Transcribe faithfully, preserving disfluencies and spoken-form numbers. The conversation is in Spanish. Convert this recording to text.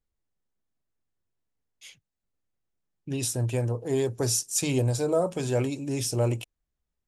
Listo, entiendo. Eh, pues sí, en ese lado, pues ya li- listo, la